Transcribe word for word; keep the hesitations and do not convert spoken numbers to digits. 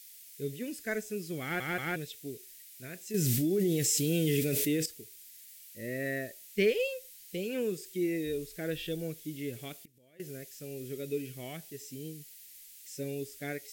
Eu vi uns caras sendo zoados, tipo, nada desses bullying assim, gigantesco. É, tem, tem os que os caras chamam aqui de rock boys, né? Que são os jogadores de rock, assim. Que são os caras que